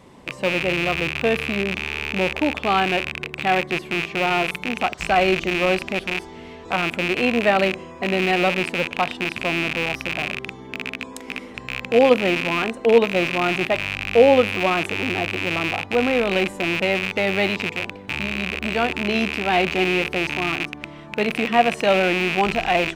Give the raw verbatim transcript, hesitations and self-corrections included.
So we're getting lovely perfume, more cool climate characters from Shiraz, things like sage and rose petals um, from the Eden Valley, and then their lovely sort of plushness from the Barossa Valley. All of these wines, all of these wines, in fact, all of the wines that we make at Yalumba, when we release them, they're, they're ready to drink. You, you, you don't need to age any of these wines. But if you have a cellar and you want to age